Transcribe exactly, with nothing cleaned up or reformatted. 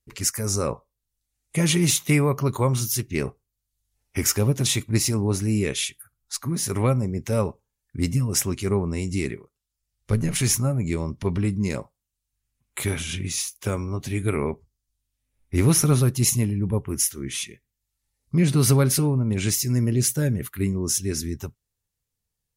и сказал: «Кажись, ты его клыком зацепил». Экскаваторщик присел возле ящика. Сквозь рваный металл виделось лакированное дерево. Поднявшись на ноги, он побледнел. «Кажись, там внутри гроб». Его сразу оттеснили любопытствующие. Между завальцованными жестяными листами вклинилось лезвие топора.